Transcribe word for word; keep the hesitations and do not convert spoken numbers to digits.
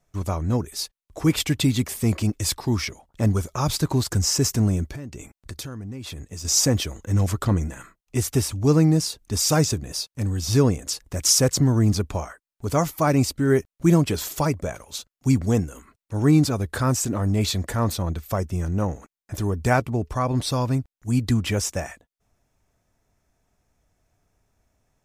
without notice. Quick strategic thinking is crucial, and with obstacles consistently impending, determination is essential in overcoming them. It's this willingness, decisiveness, and resilience that sets Marines apart. With our fighting spirit, we don't just fight battles, we win them. Marines are the constant our nation counts on to fight the unknown, and through adaptable problem solving, we do just that.